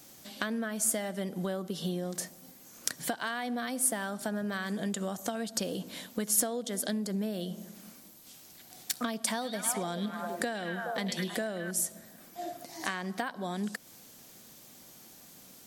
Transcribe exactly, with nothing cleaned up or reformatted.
and my servant will be healed. For I myself am a man under authority, with soldiers under me. I tell this one, go, and he goes, and that one